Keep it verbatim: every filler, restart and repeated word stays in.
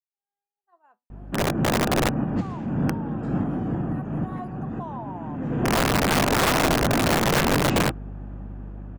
แต่แบบ